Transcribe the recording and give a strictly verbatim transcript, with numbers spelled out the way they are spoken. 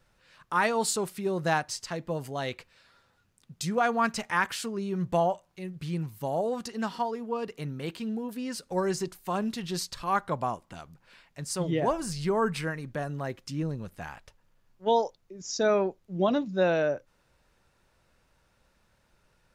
I also feel that type of like, do I want to actually involve, be involved in Hollywood in making movies, or is it fun to just talk about them? And so yeah. what was your journey been like dealing with that? Well, so one of the